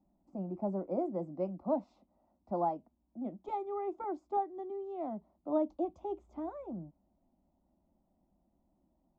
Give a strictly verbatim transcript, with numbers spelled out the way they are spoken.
because there is this big push to like, you know, January first, starting the new year. But like, it takes time.